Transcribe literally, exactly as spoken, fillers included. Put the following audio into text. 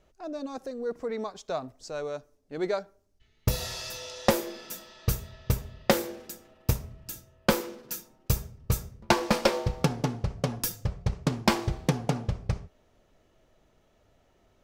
And then I think we're pretty much done. So uh, here we go.